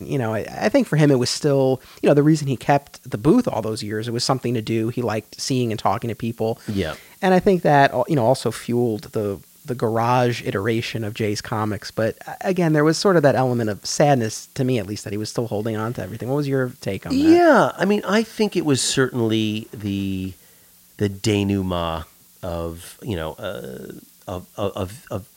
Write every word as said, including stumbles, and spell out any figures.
You know, I, I think for him it was still, you know, the reason he kept the booth all those years, it was something to do. He liked seeing and talking to people. Yeah. And I think that, you know, also fueled the the garage iteration of Jay's comics. But again, there was sort of that element of sadness, to me at least, that he was still holding on to everything. What was your take on that? Yeah, I mean, I think it was certainly the the denouement of, you know, uh, of, of of